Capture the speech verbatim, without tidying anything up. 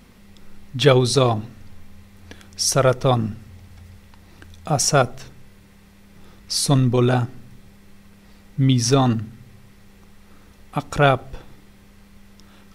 جوزا، سرطان، اسد، سنبله، میزان، عقرب،